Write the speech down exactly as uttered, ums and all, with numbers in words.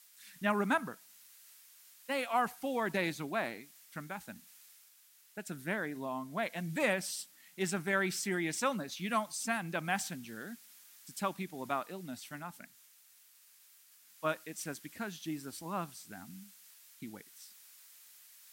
Now remember, they are four days away from Bethany. That's a very long way. And this is a very serious illness. You don't send a messenger to tell people about illness for nothing. But it says because Jesus loves them, he waits.